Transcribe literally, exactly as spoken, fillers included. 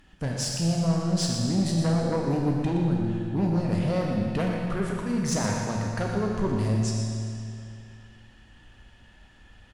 that scam on us and reasoned out what we would do, and we went ahead and done it perfectly exact like a couple of puddinheads.